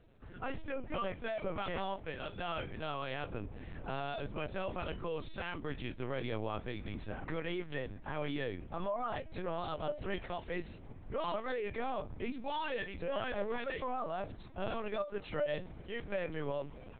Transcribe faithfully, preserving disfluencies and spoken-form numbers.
I still got it there for about half it. No, no, I haven't. Uh, it's myself and, of course, Sam Bridges, the Radio Wife. Evening, Sam. Good evening. How are you? I'm all right. You know, I've had three coffees. Oh, I'm ready to go. He's wired. He's wired. I'm ready. Before I left, I want to go to the train. You paid me one.